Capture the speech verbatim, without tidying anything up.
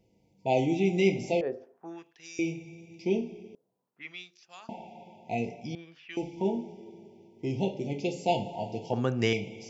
by using names such as Fu-Tei-Chun, Jimmy Chua, and Yi Xiu-Peng, we hope to capture some of the common names.